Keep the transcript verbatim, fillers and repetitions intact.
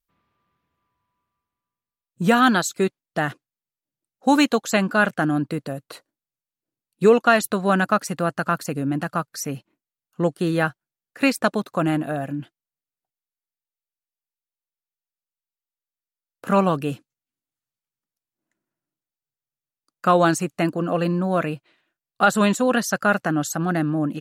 Jaana Skyttä. Huvituksen kartanon tytöt. Julkaistu vuonna kaksituhattakaksikymmentäkaksi. Lukija Krista Putkonen-Örn. Prologi. Kauan sitten, kun olin nuori, asuin suuressa kartanossa monen muun